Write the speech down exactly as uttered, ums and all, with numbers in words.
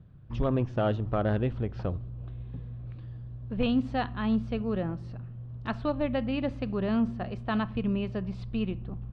Última mensagem para a reflexão. Vença a insegurança. A sua verdadeira segurança está na firmeza de espírito.